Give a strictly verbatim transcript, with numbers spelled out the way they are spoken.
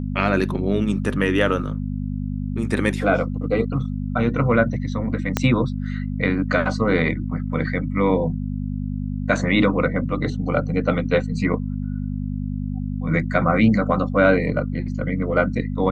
Ah, dale, como un intermediario, ¿no? Un intermedio. Claro, porque hay otros, hay otros volantes que son defensivos. El caso de, pues, por ejemplo, Casemiro, por ejemplo, que es un volante netamente defensivo, o de Camavinga cuando juega de, la- de- también de volante, o